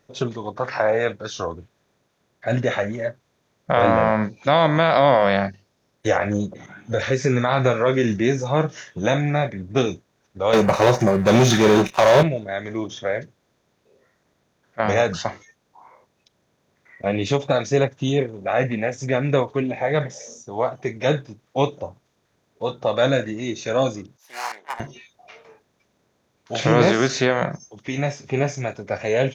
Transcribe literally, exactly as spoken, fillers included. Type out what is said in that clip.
بضغوطات حقيقية مبقاش راضي. هل دي حقيقة ولا لا؟ آم، نوعا ما اه يعني. يعني بحس ان معدن الراجل بيظهر لما بيتضغط، اللي هو يبقى خلاص ما قداموش غير الحرام وما يعملوش، فاهم؟ فاهمك بجد. صح. يعني شفت امثله كتير، عادي ناس جامده وكل حاجه، بس وقت الجد قطه. قطه بلدي، ايه، شيرازي. وفي شرازي ناس بص هي. وفي ناس في ناس ما تتخيلش